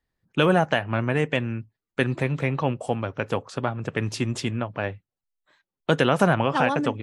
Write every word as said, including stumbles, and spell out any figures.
แล้วเวลาแตกมันไม่ได้เป็นเป็นเพลงๆคมๆแบบกระจกใช่ป่ะมันจะเป็นชิ้นๆออกไปเออแต่ลักษณะมันก็คล้ายกระจก